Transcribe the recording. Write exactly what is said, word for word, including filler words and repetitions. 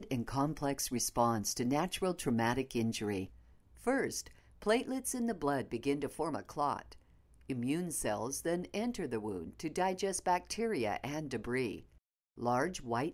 and complex response to natural traumatic injury. First, platelets in the blood begin to form a clot. Immune cells then enter the wound to digest bacteria and debris. Large white